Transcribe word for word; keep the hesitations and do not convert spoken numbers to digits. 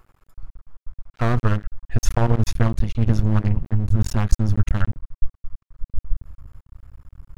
However, his followers failed to heed his warning and the Saxons returned.